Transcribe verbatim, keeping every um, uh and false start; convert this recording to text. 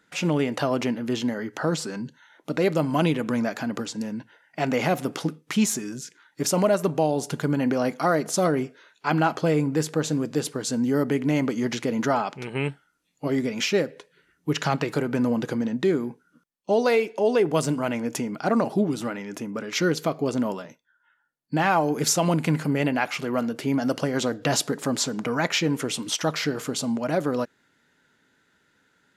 exceptionally intelligent and visionary person, but they have the money to bring that kind of person in, and they have the pl- pieces. If someone has the balls to come in and be like, all right, sorry, I'm not playing this person with this person. You're a big name, but you're just getting dropped. Mm-hmm. Or you're getting shipped, which Conte could have been the one to come in and do. Ole Ole wasn't running the team. I don't know who was running the team, but it sure as fuck wasn't Ole. Now, if someone can come in and actually run the team and the players are desperate for some direction, for some structure, for some whatever, like